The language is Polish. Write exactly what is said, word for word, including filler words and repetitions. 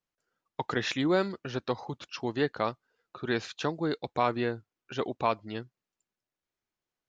"Określiłem, że to chód człowieka, który jest w ciągłej obawie, że upadnie."